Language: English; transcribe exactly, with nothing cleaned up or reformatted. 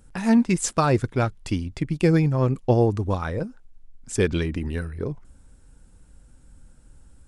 "And is five o'clock tea to be going on all the while?" said Lady Muriel.